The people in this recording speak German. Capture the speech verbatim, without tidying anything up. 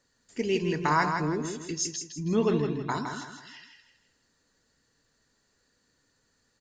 Der nächstgelegene Bahnhof ist Mürlenbach.